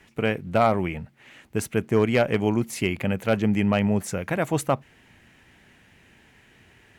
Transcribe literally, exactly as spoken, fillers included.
despre Darwin, despre teoria evoluției, că ne tragem din maimuță, care a fost a